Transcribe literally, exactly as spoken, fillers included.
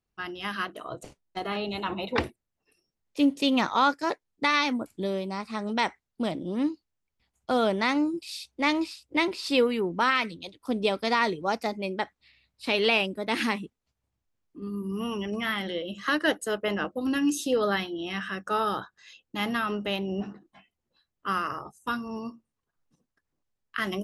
ประมาณเนี้ยค่ะเดี๋ยวจะได้แนะนำให้ถูกจริงๆอ่ะอ้อก็ได้หมดเลยนะทั้งแบบเหมือนเออนั่งนั่งนั่งชิลอยู่บ้านอย่างเงี้ยคนเดียวก็ได้หรือว่าจะเน้นแบบใช้แรงก็ได้อืมงั้นง่ายเลยถ้าเกิดจะเป็นแบบพวกนั่งชิลอะไรอย่างเงี้ยค่ะก็แนะนำเป็นอ่าฟังอ่านหนัง